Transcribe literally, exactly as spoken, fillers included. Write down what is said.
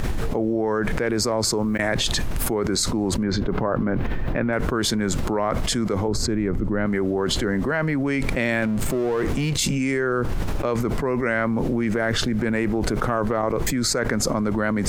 award that is also matched for the school's music department, and that person is brought to the host city of the Grammy Awards during Grammy Week. And for each year of the program, we've actually been able to carve out a few seconds on the Grammy